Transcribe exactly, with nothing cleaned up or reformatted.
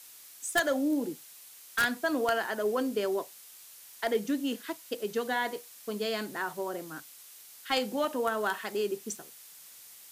saɗa wuuri an tan wala aɗa wonde woɓ aɗa jogii hakke e jogaade ko njeyanɗaa hoore ma hay gooto waawa haɗeede kisal